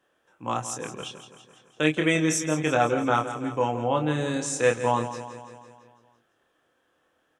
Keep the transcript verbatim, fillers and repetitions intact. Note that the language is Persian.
موثر باشه. تا اینکه به این رسیدم که درباره مفهومی با عنوان سروانت